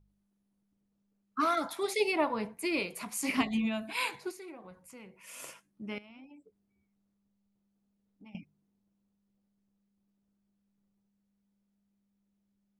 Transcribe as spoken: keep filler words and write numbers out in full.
아 초식이라고 했지? 잡식 아니면 초식이라고 했지? 네. 네.